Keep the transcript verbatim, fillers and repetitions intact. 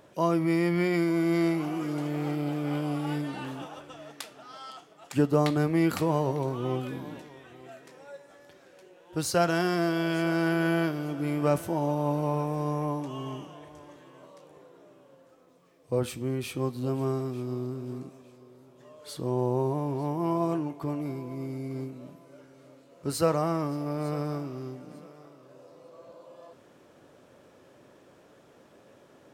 ਓਏ ਬੀਬੀ جدا نمیخوای پسر بی وفا باش میشد ز من سوال کنی پسرم